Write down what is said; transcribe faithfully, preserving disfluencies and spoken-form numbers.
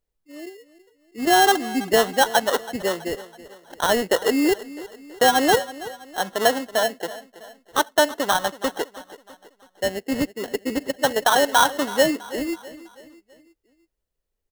يا رب دغدغ انا اختي دغدغ. عايزه اقول لك فعلا انت لازم تنتبه، حتى انت مع نفسك، لان تيجي تيجي احنا بنتعامل معاك ازاي؟